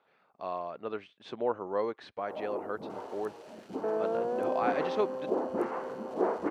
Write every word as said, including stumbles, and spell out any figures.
Uh, another some more heroics by Jalen Hurts in the fourth. Uh, no, I, I just hope.